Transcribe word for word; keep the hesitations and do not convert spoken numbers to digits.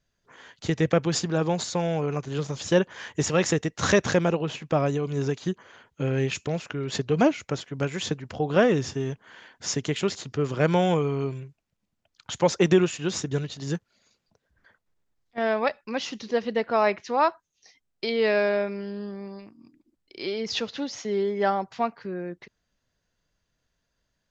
qui était pas possible avant sans, heu, l'intelligence artificielle et c'est vrai que ça a été très, très mal reçu par Hayao Miyazaki, heu et je pense que c'est dommage parce que, bah, juste c'est du progrès et c'est c'est quelque chose qui peut vraiment, hem, je pense aider le studio si c'est bien utilisé. Heu, ouais, moi je suis tout à fait d'accord avec toi et hem et surtout c'est il y a un point que que